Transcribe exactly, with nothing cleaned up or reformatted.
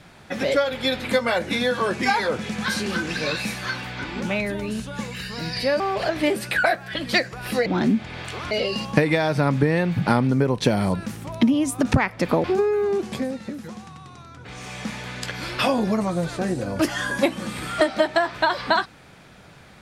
Okay. Try to get it to come out here or here. Jesus. Mary and Joe of his carpenter friend. One. Hey guys, I'm Ben. I'm the middle child. And he's the practical. Okay. Oh, what am I going to say though?